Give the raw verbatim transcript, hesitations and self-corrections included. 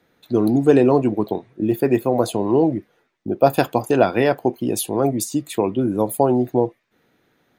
Dans le nouvel élan du breton, l'effet des formations longues, ne pas faire porter la réappropriation linguistique sur le dos des enfants uniquement.